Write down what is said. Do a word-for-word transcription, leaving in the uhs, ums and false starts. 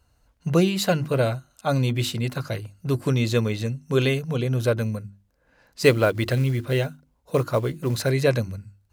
बै सानफोरा आंनि बिसिनि थाखाय दुखुनि जोमैजों मोले-मोले नुजादोंमोन, जेब्ला बिथांनि बिफाया हरखाबै रुंसारि जादोंमोन।